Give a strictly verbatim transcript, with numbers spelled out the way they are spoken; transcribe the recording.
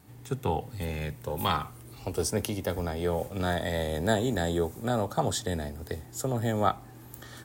ちょっとえっとまあ本当ですね、聞きたくないような、えー、ない内容なのかもしれないので、その辺は